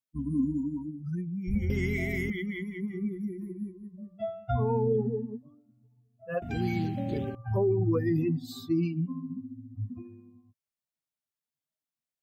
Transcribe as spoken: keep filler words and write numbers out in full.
Oh, that we can always see